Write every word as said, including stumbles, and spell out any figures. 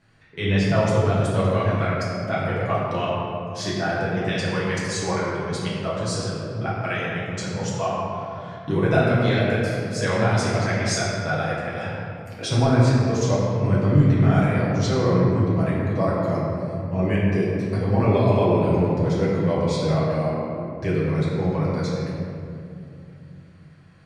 Ennen sitä ostopäätöstä on kauhean tärkeää katsoa sitä, että miten se oikeasti suoriutuu niissä mittauksissa sen läppärin ennen kuin sen ostaa. Juuri tämän takia, että se on vähän sikasäkissä tällä hetkellä. Sä mainitsit tuossa noita myyntimääriä. Onko se seurannut myyntimääriä tarkkaan? Mä olen miettinyt, että aika monella alalla on huomattavissa verkkokaupassa ja, ja tietokoneissa komponenteissa.